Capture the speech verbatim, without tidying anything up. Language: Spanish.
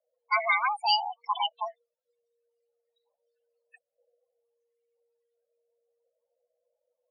Ajá, sí, correcto.